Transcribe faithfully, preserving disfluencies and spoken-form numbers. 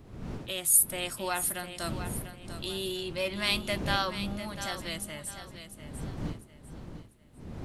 este, jugar Frontón. Y él me ha intentado muchas veces.